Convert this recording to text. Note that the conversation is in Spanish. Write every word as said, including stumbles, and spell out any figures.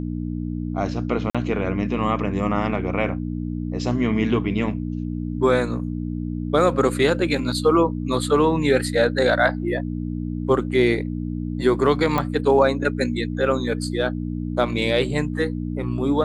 a esas personas que realmente no han aprendido nada en la carrera. Esa es mi humilde opinión. Bueno, bueno, pero fíjate que no es solo, no solo universidades de garaje, ¿ya? Porque yo creo que más que todo va independiente de la universidad. También hay gente en muy buena